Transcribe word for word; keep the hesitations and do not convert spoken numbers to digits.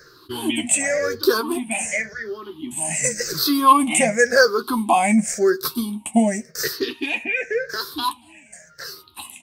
Gio and Kevin, every one of you. Gio and Kevin have a combined fourteen points.